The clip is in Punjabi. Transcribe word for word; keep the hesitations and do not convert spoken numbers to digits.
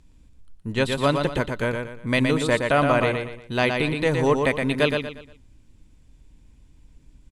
ਜਸਵੰਤ ਠੱਕਰ ਮੈਨੂੰ ਸੈੱਟਾਂ ਬਾਰੇ, ਲਾਈਟਿੰਗ ਤੇ ਹੋਰ ਟੈਕਨੀਕਲ